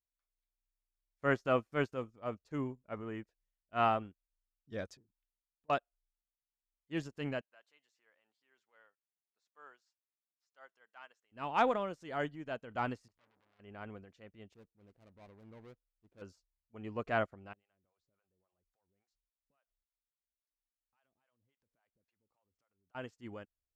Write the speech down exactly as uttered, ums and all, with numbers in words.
First of first of, of two, I believe. Um, yeah, two. But here's the thing that, that changes here, and here's where the Spurs start their dynasty. Now, I would honestly argue that their dynasty started in ninety-nine when their championship, when they kind of brought a ring over, because when you look at it from ninety-nine to oh seven, they won like four rings. But I don't, I don't hate the fact that people call the start of the dynasty when